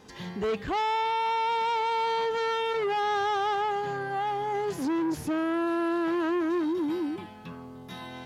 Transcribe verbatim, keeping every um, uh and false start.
They call the rising sun.